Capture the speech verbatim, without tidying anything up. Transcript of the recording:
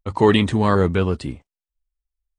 according to our ability.